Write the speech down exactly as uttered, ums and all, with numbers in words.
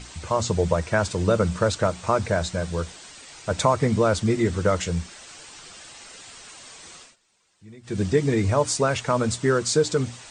Possible by Cast eleven Prescott Podcast Network, a Talking Glass media production. Unique to the Dignity Health slash Common Spirit system,